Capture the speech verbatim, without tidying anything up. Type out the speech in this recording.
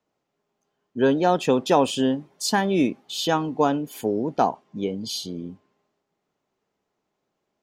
仍要求教师参与相关辅导研习